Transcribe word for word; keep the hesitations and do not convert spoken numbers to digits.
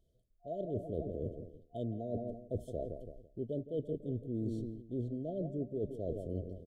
or reflected and not absorbed. The temperature increase is not due to absorption